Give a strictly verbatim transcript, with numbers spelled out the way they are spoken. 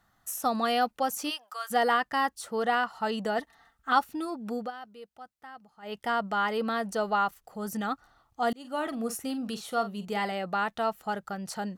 समयपछि गजालाका छोरा हैदर आफ्नो बुबा बेपत्ता भएका बारेमा जवाफ खोज्न अलीगढ मुस्लिम विश्वविद्यालयबाट फर्कन्छन्।